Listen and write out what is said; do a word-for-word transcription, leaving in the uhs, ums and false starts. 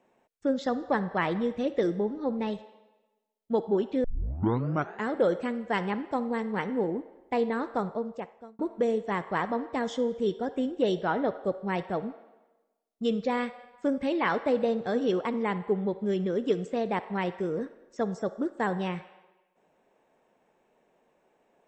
Phương sống quằn quại như thế từ bốn hôm nay. Một buổi trưa, mặc áo đội khăn và ngắm con ngoan ngoãn ngủ, tay nó còn ôm chặt con búp bê và quả bóng cao su thì có tiếng giày gõ lộc cộc ngoài cổng. Nhìn ra, Phương thấy lão Tây đen ở hiệu Anh làm cùng một người nữa dựng xe đạp ngoài cửa, xồng xộc bước vào nhà.